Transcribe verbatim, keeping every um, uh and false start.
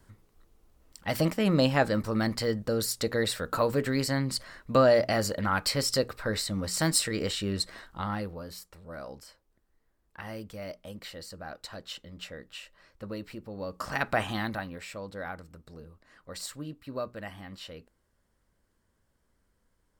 I think they may have implemented those stickers for COVID reasons, but as an autistic person with sensory issues, I was thrilled. I get anxious about touch in church, the way people will clap a hand on your shoulder out of the blue, or sweep you up in a handshake.